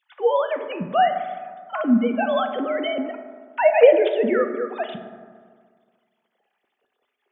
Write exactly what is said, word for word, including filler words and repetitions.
Well, everything's fine. Um, they've got a lot to learn, and I, I understood your, your question.